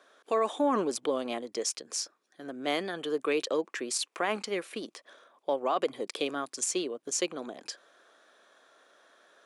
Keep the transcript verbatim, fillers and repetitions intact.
for a horn was blowing at a distance, and the men under the great oak tree sprang to their feet, while Robin Hood came out to see what the signal meant.